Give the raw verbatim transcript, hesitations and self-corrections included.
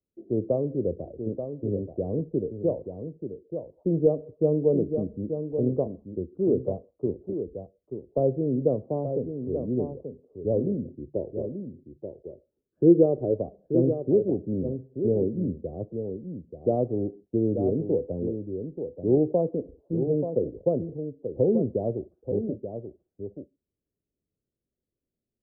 对当地的百姓进行详细的调查，并将相关的信息通告给各家各户。百姓一旦发现可疑人员，要立即报关。持家牌法将十户居民编为一家，家族即为连坐单位。如发现私通北患者，同一家族十户。